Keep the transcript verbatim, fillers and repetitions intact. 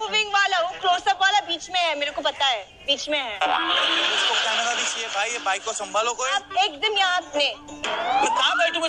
Moving वाला हूँ, close up वाला बीच में है, मेरे को पता है बीच में है। इसको कैमरा भी चाहिए भाई, ये बाइक को संभालो कोई। आप एकदम यहाँ अपने कहाँ बैठूं मैं